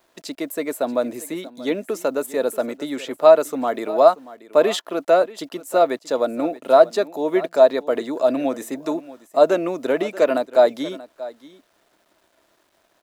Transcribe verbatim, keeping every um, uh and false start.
ಚಿಕಿತ್ಸೆಗೆ ಸಂಬಂಧಿಸಿ ಎಂಟು ಸದಸ್ಯರ ಸಮಿತಿಯು ಶಿಫಾರಸು ಮಾಡಿರುವ ಪರಿಷ್ಕೃತ ಚಿಕಿತ್ಸಾ ವೆಚ್ಚವನ್ನು ರಾಜ್ಯ ಕೋವಿಡ್ ಕಾರ್ಯಪಡೆಯು ಅನುಮೋದಿಸಿದ್ದು, ಅದನ್ನು ದೃಢೀಕರಣಕ್ಕಾಗಿ